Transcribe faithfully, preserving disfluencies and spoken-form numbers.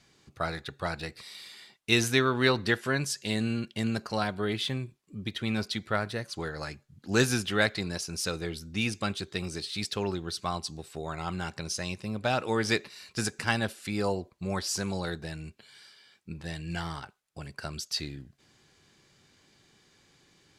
project to project. Is there a real difference in in the collaboration between those two projects, where like Liz is directing this, and so there's these bunch of things that she's totally responsible for, and I'm not going to say anything about, or is it does it kind of feel more similar than than not when it comes to